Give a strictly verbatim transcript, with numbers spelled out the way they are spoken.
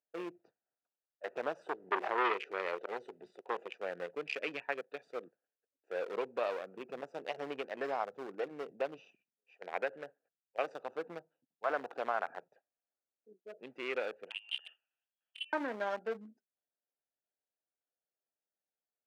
تمسك بالهوية شوية أو تمسك بالثقافة شوية، ما يكونش أي حاجة بتحصل في أوروبا أو أمريكا مثلًا إحنا نيجي نقلدها على طول، لإن ده مش مش من عاداتنا ولا ثقافتنا ولا مجتمعنا حتى. بالضبط. أنتِ إيه رأيِك في الح أنا ضد